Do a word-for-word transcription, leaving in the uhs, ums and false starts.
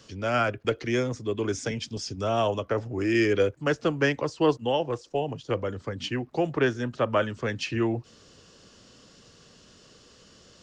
imaginário da criança, do adolescente no sinal, na capoeira, mas também com as suas novas formas de trabalho infantil, como, por exemplo, trabalho infantil